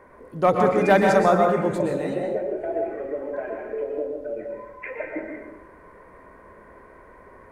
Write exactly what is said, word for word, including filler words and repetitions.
Doctor Tijani समाधि की books ले लें।